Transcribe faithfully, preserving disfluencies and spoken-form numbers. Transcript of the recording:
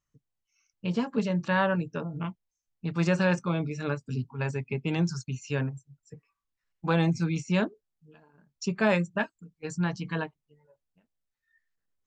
Y ya, pues ya entraron y todo, ¿no? Y pues ya sabes cómo empiezan las películas, de que tienen sus visiones. No sé qué. Bueno, en su visión, la chica esta, porque es una chica la que tiene la visión,